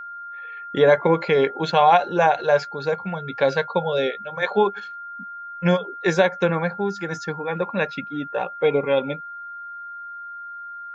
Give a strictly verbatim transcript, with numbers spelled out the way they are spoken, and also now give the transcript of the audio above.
Y era como que usaba la, la excusa como en mi casa como de, no me ju no, exacto, no me juzguen, estoy jugando con la chiquita, pero realmente